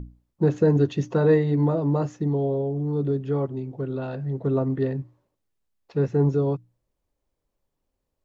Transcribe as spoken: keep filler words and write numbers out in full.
Nel senso, ci starei ma- massimo uno o due giorni in quella- in quell'ambiente. Cioè, nel senso,